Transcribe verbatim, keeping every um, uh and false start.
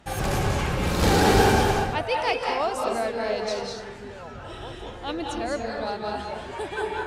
I think I caused the road rage. I'm a terrible driver.